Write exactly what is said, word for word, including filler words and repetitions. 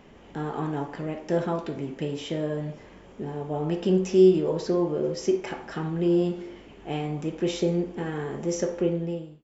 uh on our character how to be patient uh while making tea you also will sit ca~ calmly and discipline uh disciplinely